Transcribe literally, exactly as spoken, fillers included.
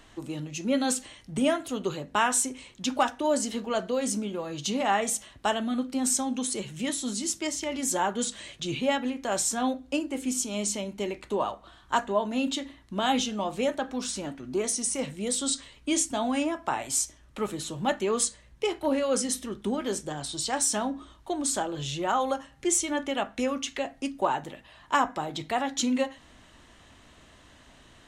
O governo de Minas, dentro do repasse de quatorze vírgula dois milhões de reais para a manutenção dos serviços especializados de reabilitação em deficiência intelectual. Atualmente, mais de noventa por cento desses serviços estão em APAES. Professor Matheus percorreu as estruturas da associação, como salas de aula, piscina terapêutica e quadra. A APAE de Caratinga